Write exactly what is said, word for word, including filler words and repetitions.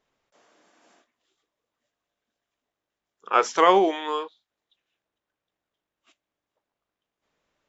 остроумную